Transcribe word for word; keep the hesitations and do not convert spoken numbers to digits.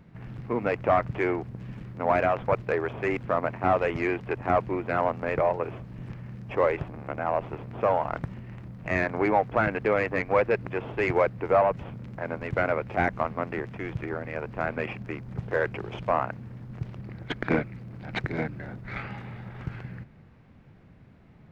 whom they talked to in the White House, what they received from it, how they used it, how Booz Allen made all this choice and analysis and so on. And we won't plan to do anything with it, just see what develops, and in the event of attack on Monday or Tuesday or any other time, they should be prepared to respond. That's good. That's good.